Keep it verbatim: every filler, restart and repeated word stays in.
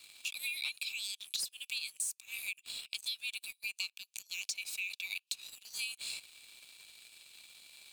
Sure, you're in college and just want to be inspired. I'd love you to go read that book, The Latte Factor. It totally